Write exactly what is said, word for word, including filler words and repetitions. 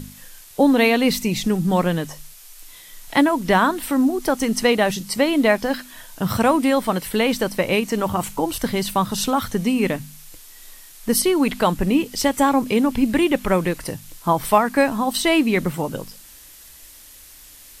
Onrealistisch noemt Morren het. En ook Daan vermoedt dat in tweeduizend tweeëndertig een groot deel van het vlees dat we eten nog afkomstig is van geslachte dieren. De Seaweed Company zet daarom in op hybride producten, half varken, half zeewier bijvoorbeeld.